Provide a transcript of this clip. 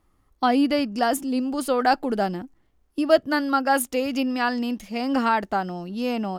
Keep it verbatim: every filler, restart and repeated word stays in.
ಐದೈದ್ glass ಲಿಂಬು soda ಕುಡ್ದಾನ ಇವತ್ ನನ್ ಮಗಾ ಸ್ಟೇಜಿನ್ ಮ್ಯಾಲ್ ನಿಂತ್ ಹೆಂಗ್ ಹಾಡ್ತಾನೊ ಏನೋ.